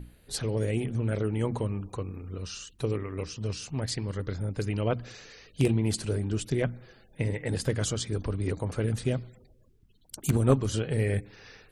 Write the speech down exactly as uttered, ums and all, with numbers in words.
salgo de ahí, de una reunión con, con los, todos los dos máximos representantes de Innovat y el ministro de Industria. Eh, en este caso ha sido por videoconferencia. Y bueno, pues eh,